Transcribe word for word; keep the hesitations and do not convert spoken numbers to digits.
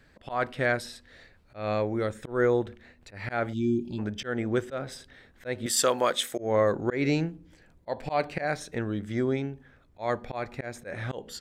podcasts. Uh, we are thrilled to have you on the journey with us. Thank you so much for rating our podcast and reviewing our podcast. That helps